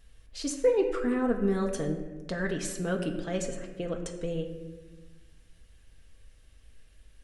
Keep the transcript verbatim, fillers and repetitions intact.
She's very proud of Milton. Dirty, smoky place as I feel it to be.